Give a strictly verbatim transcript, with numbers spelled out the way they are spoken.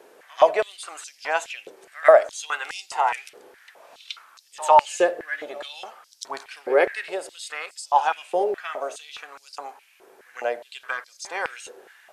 I'll give them some suggestions. Alright, so in the meantime, it's all set and ready to go. We've corrected his mistakes. I'll have a phone conversation with him when I get back upstairs.